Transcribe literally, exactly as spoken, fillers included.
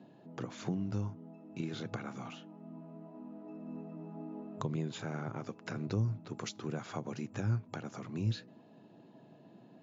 profundo y reparador. Comienza adoptando tu postura favorita para dormir